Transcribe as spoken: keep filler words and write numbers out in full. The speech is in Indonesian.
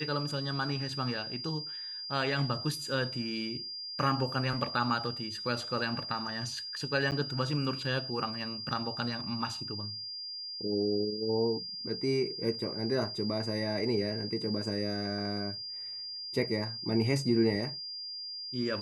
kalau misalnya Money Heist Bang ya, itu uh, yang bagus uh, di perampokan yang pertama atau di sequel-sequel yang pertama ya. Sequel yang kedua sih menurut saya kurang, yang perampokan yang emas itu Bang. Oh, berarti eh, co- nanti lah coba saya ini ya, nanti coba saya cek ya. Money Heist judulnya ya. Iya